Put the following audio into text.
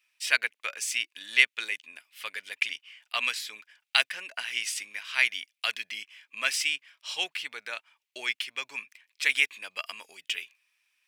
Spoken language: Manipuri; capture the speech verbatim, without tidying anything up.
ꯁꯥꯒꯠꯄ ꯑꯁꯤ ꯂꯦꯞꯄ ꯂꯩꯇꯅ ꯐꯒꯠꯂꯛꯂꯤ ꯑꯃꯁꯨꯡ ꯑꯈꯪ ꯑꯍꯩꯁꯤꯡꯅ ꯍꯥꯏꯔꯤ ꯑꯗꯨꯗꯤ ꯃꯁꯤ ꯍꯧꯈꯤꯕꯗ ꯑꯣꯏꯈꯤꯕꯒꯨꯝ ꯆꯌꯦꯠꯅꯕ ꯑꯃ ꯑꯣꯏꯗ꯭ꯔꯦ꯫